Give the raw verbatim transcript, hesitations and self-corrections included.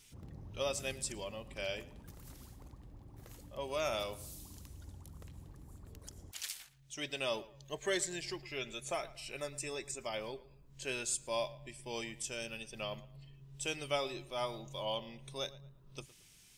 Oh, that's an empty one, okay. Oh, wow. Let's read the note. Operating instructions. Attach an anti-elixir vial to the spot before you turn anything on. Turn the valve on, collect the